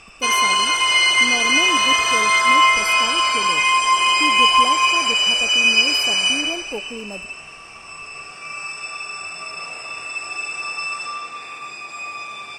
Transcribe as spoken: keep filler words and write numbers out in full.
सत्तर साली नॉर्मन गुटकेल्चने प्रस्तावित केले की व्हिप्लॅशच्या दुखापतीमुळे सबड्युरल पोकळीमध्ये